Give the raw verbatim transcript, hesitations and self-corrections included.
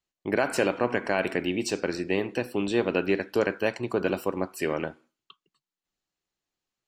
Grazie alla propria carica di vicepresidente fungeva da direttore tecnico della formazione.